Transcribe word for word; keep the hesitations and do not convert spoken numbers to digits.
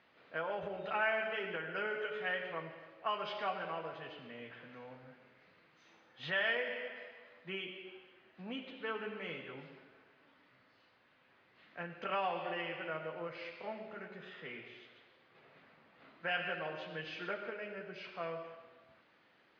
En of ontaarde in de leutigheid van alles kan en alles is meegenomen. Zij die niet wilden meedoen en trouw bleven aan de oorspronkelijke geest, werden als mislukkelingen beschouwd